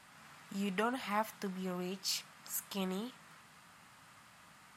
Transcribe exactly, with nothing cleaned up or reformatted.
You don't have to be rich, Skinny.